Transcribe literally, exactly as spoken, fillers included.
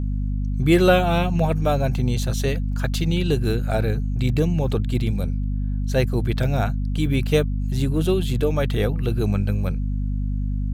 बिरलाआ महात्मा गांधीनि सासे खाथिनि लोगो आरो दिदोम मददगिरिमोन, जायखौ बिथाङा गिबि खेब जिगुजौ जिद' मायथाइयाव लोगो मोनदोंमोन।